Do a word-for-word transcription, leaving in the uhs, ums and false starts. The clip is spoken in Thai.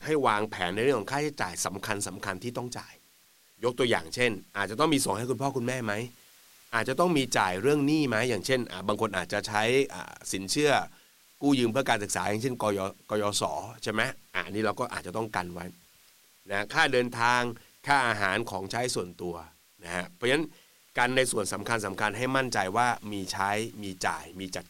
ให้วางแผนในเรื่องของค่าใช้จ่ายสำคัญสำคัญที่ต้องจ่ายยกตัวอย่างเช่นอาจจะต้องมีส่งให้คุณพ่อคุณแม่ไหมอาจจะต้องมีจ่ายเรื่องหนี้ไหมอย่างเช่นบางคนอาจจะใช้สินเชื่อกู้ยืมเพื่อการศึกษาอย่างเช่นกยกยศใช่ไหมอ่านี่เราก็อาจจะต้องกันไว้นะค่าเดินทางค่าอาหารของใช้ส่วนตัวนะฮะเพราะฉะนั้นการในส่วนสำคัญสำคัญให้มั่นใจว่ามีใช้มีจ่ายมีจัด